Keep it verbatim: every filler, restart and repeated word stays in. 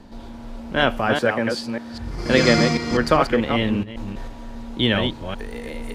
Nah, five seconds. And again, we're talking in, you know,